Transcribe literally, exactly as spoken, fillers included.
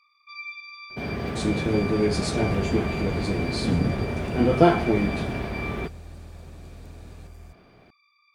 until there is established macular disease. Mm-hmm. And at that point,